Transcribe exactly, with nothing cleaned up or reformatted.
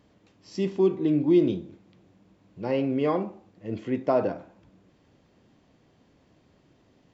Seafood Linguine Naengmyeon and Fritada